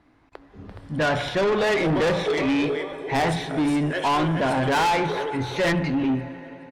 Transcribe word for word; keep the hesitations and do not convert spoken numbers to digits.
The solar industry has been on the rise recently.